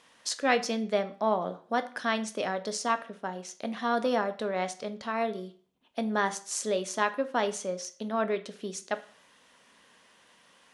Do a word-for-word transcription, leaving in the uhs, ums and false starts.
Scribes in them all, what kinds they are to sacrifice, and how they are to rest entirely, and must slay sacrifices in order to feast up